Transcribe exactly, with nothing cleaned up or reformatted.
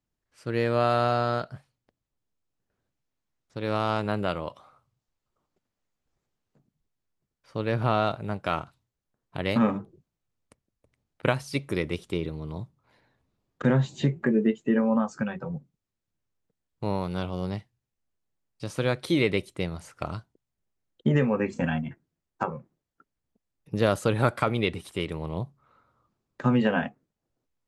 それは、それは、なんだろう。それは、なんか、あれうん。プラスチックでできているもの？プラスチックでできているものは少ないと思おー、なるほどね。じゃあ、それは木でできていますか？う。木でもできてないね。多分。じゃあ、それは紙でできているもの？紙じゃない。